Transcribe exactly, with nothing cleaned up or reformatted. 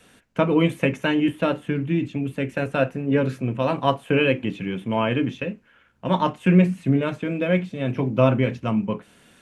Tabii oyun seksen yüz saat sürdüğü için bu seksen saatin yarısını falan at sürerek geçiriyorsun. O ayrı bir şey. Ama at sürmesi simülasyonu demek için yani çok dar bir açıdan bu bakış.